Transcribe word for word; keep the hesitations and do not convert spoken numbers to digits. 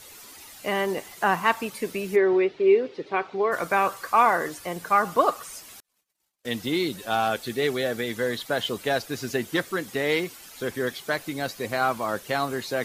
and uh, happy to be here with you to talk more about cars and car books. Indeed. Uh, today we have a very special guest. This is a different day, so if you're expecting us to have our calendar section